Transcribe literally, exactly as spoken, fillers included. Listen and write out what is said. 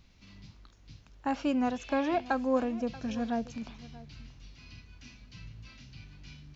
афина расскажи о городе пожиратель